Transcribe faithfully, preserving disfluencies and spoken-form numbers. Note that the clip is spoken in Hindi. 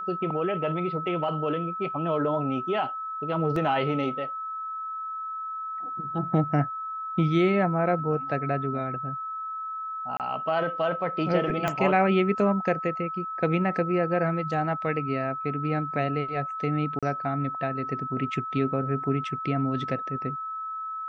तो कि बोले गर्मी की छुट्टी के बाद बोलेंगे कि हमने ओल्ड होमवर्क नहीं किया क्योंकि हम उस दिन आए ही नहीं थे। ये हमारा बहुत तगड़ा जुगाड़ था। हाँ, पर पर पर टीचर और भी ना इसके बहुत। अलावा ये भी तो हम करते थे कि कभी ना कभी अगर हमें जाना पड़ गया फिर भी हम पहले हफ्ते में ही पूरा काम निपटा लेते थे पूरी छुट्टियों का, और फिर पूरी छुट्टियां मौज करते थे।